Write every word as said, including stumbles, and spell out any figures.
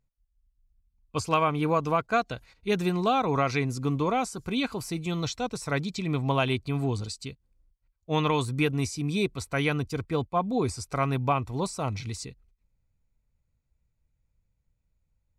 По словам его адвоката, Эдвин Лара, уроженец Гондураса, приехал в Соединенные Штаты с родителями в малолетнем возрасте. Он рос в бедной семье и постоянно терпел побои со стороны банд в Лос-Анджелесе.